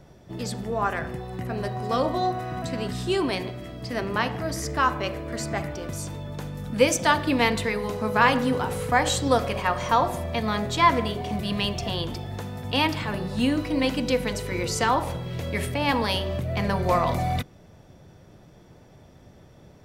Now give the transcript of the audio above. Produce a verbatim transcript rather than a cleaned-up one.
is water, from the global to the human to the microscopic perspectives. This documentary will provide you a fresh look at how health and longevity can be maintained, and how you can make a difference for yourself, your family, and the world.